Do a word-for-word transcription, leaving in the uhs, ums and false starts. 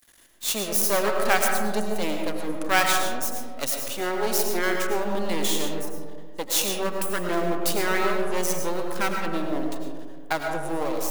She was so accustomed to think of impressions as purely spiritual monitions that she looked for no material, visible accompaniment of the voice.